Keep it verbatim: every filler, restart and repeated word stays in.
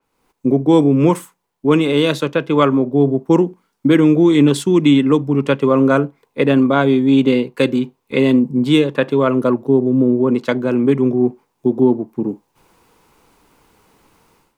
ngu goobu muf woni e yeeso tatiwal mo goobu pour mbeɗu ngu ina suudi lobbudu tatiwal ngal eɗen mbaawi wiide kadi eɗen jiya tatiwal ngal goobu mum woni caggal mbeɗu ngu ngu goobu pour